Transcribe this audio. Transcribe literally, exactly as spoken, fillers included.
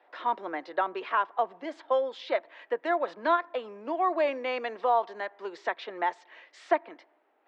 complimented on behalf of this whole ship that there was not a Norway name involved in that blue section mess. Second,